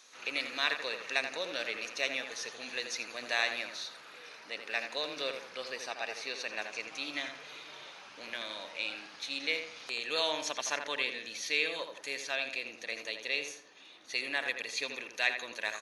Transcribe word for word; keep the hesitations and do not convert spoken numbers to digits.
En el marco del Plan Cóndor, en este año que se cumplen cincuenta años del Plan Cóndor, dos desaparecidos en la Argentina, uno en Chile. Eh, luego vamos a pasar por el liceo. Ustedes saben que en treinta y tres se dio una represión brutal contra